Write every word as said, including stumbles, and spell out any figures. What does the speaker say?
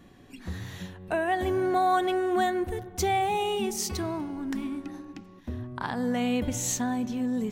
Early morning when the day is dawning, I lay beside you